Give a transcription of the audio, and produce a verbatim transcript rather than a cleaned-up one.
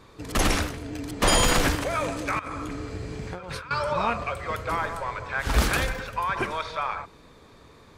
Well done. The power of your dive bomb attack depends on your side.